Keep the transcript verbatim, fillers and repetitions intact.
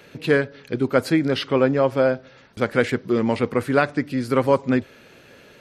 edukacyjne, szkoleniowe w zakresie może profilaktyki zdrowotnej.